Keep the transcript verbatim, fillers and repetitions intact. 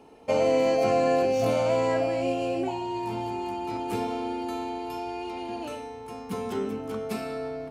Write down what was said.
Carry me.